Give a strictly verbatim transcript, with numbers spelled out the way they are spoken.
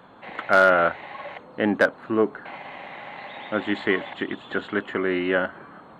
uh, in-depth look. As you see, it's, it's just literally uh,